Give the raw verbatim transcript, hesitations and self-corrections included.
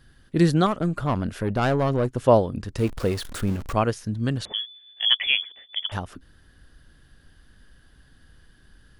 It is not uncommon for a dialogue like the following to take place between a Protestant minister and a Catholic.